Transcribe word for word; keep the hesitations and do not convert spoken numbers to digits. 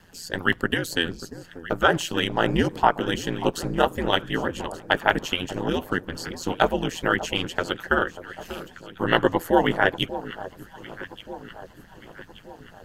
and reproduces, eventually my new population looks nothing like the original. I've had a change in allele frequency, so evolutionary change has occurred. Remember, before we had equal